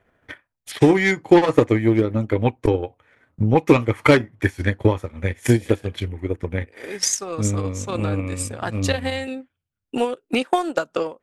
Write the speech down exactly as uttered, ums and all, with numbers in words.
そういう怖さというよりは、なんかもっと、もっとなんか深いですね、怖さがね。羊たちの沈黙だとね。そうそう、うん、そうなんですよ。あっちらうん、うん。辺も、日本だと